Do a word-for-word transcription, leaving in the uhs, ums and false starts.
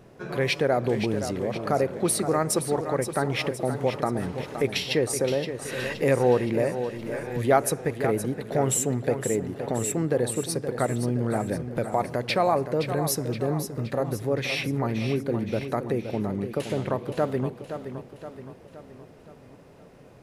creșterea dobânzilor, care cu siguranță vor corecta niște comportamente, excesele, erorile, viață pe credit, consum pe credit, consum de resurse pe care noi nu le avem. Pe partea cealaltă vrem să vedem într-adevăr și mai multă libertate economică pentru a putea veni